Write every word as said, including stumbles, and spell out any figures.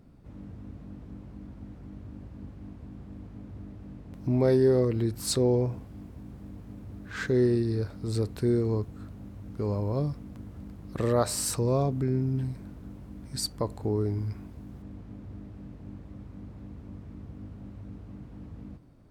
Мое лицо, шея, затылок, голова расслаблены и спокойны.